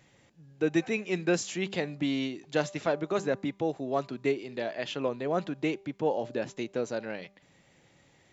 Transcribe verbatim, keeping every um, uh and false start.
the dating industry can be justified because there are people who want to date in their echelon. They want to date people of their status, one right?